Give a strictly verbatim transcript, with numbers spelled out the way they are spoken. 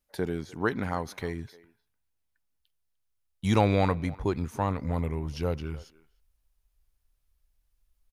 to this Rittenhouse case, you don't want to be put in front of one of those judges